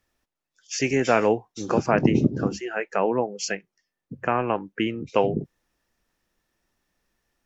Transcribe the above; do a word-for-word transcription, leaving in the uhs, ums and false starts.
司機大佬唔該快啲，頭先喺九龍城嘉林邊道